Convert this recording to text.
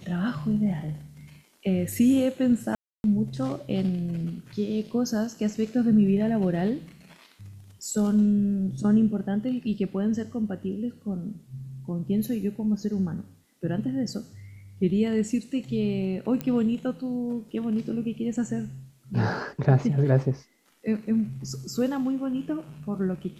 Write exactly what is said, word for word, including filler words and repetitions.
Trabajo ideal. Eh, sí he pensado mucho en qué cosas, qué aspectos de mi vida laboral son, son importantes y que pueden ser compatibles con, con quién soy yo como ser humano. Pero antes de eso, quería decirte que, ¡ay, qué bonito tú, qué bonito lo que quieres hacer! Gracias, gracias. Suena muy bonito por lo que